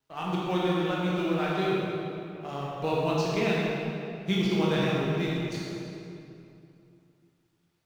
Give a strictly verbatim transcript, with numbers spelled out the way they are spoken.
I'm the boy that would let me do what I do. Uh, but once again, he was the one that handled the demons.